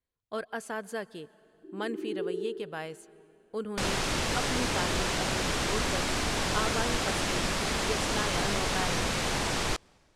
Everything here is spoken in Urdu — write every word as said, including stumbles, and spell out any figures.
اور اساتذہ کے منفی رویے کے باعث انہوں نے اپنی تعلیم چھوڑ کر آبائی قصبے یسنا یا نوتار